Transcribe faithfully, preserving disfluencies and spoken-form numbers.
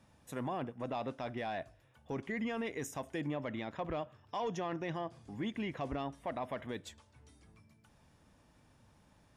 Remand ਵਧਾ ਦਿੱਤਾ ਗਿਆ ਹੈ। ਹੋਰ ਕਿਹੜੀਆਂ ਨੇ ਇਸ ਹਫ਼ਤੇ ਦੀਆਂ ਵੱਡੀਆਂ ਖਬਰਾਂ, ਆਓ ਜਾਣਦੇ ਹਾਂ ਵੀਕਲੀ ਖਬਰਾਂ ਫਟਾਫਟ ਵਿੱਚ।